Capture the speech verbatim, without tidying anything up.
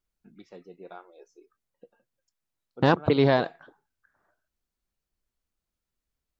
bisa jadi rame sih. Ya, pilihan